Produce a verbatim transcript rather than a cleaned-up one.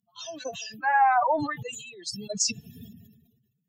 over the years.